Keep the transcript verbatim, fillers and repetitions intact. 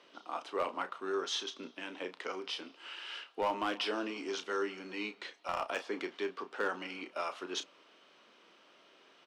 uh, throughout my career, assistant and head coach. And while my journey is very unique, uh, I think it did prepare me uh, for this